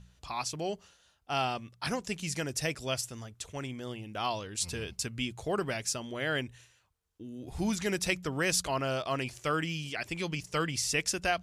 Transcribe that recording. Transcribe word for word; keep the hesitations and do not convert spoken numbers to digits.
possible. Um, I don't think he's going to take less than like twenty million dollars to, mm-hmm. to be a quarterback somewhere. And who's going to take the risk on a on a thirty? I think he'll be thirty-six at that